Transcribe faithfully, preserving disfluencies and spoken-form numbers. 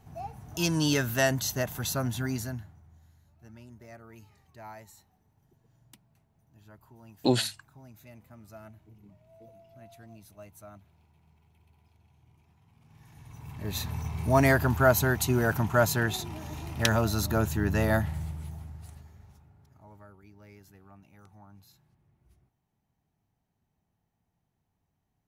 in the event that for some reason the main battery dies. There's our cooling fan. Oof. Cooling fan comes on when I turn these lights on. There's one air compressor, two air compressors. Air hoses go through there. All of our relays, they run the air horns.